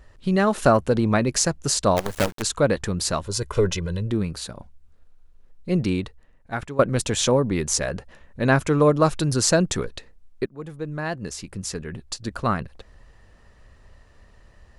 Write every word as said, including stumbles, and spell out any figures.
He now felt that he might accept the stall without discredit to himself as a clergyman in doing so. Indeed, after what Mister Sorby had said, and after Lord Lufton's assent to it, it would have been madness, he considered, to decline it.